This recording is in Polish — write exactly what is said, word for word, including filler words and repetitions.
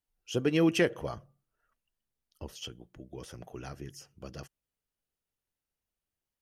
żeby nie uciekła — ostrzegł półgłosem kulawiec, badawczo